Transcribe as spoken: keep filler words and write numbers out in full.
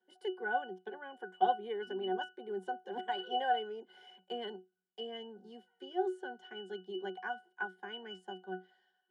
used to grow, and it's been around for twelve years. I mean, I must be doing something right. You know what I mean? And and you feel sometimes like you like I'll I'll find myself going,